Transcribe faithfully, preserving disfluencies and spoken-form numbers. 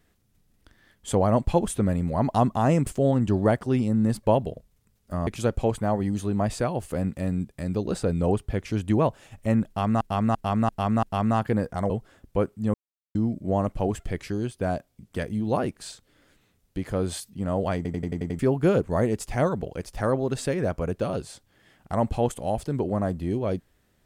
So I don't post them anymore. I'm, I'm I am falling directly in this bubble. Uh, pictures I post now are usually myself and and and Alyssa, and those pictures do well. And I'm not I'm not I'm not I'm not I'm not gonna I don't know, but you know, you want to post pictures that get you likes because you know I, I feel good, right? It's terrible. It's terrible to say that, but it does. I don't post often, but when I do, I